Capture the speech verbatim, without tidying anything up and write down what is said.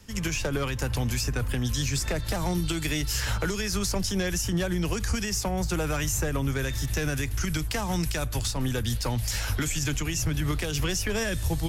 Le pic de chaleur est attendu cet après-midi jusqu'à quarante degrés. Le réseau Sentinelle signale une recrudescence de la varicelle en Nouvelle-Aquitaine avec plus de quarante cas pour cent mille habitants. L'Office de tourisme du Bocage-Bressuiret propose